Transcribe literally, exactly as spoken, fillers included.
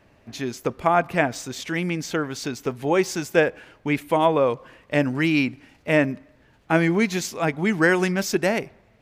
the podcasts, the streaming services, the voices that we follow and read. And I mean, we just, like, we rarely miss a day.